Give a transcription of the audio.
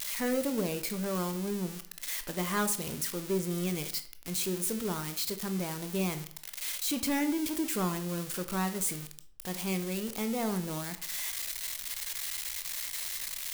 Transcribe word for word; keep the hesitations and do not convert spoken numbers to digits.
hurried away to her own room, but the housemaids were busy in it, and she was obliged to come down again. She turned into the drawing-room for privacy, but Henry and Eleanor